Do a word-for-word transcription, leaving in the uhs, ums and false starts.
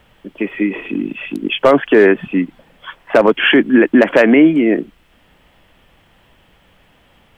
C'est, c'est, c'est, c'est, je pense que c'est, ça va toucher la, la famille.